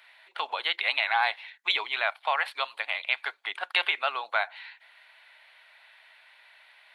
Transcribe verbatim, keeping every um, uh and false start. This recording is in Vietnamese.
thu bởi giới trẻ ngày nay. Ví dụ như là Forrest Gump chẳng hạn, em cực kỳ thích cái phim đó luôn. Và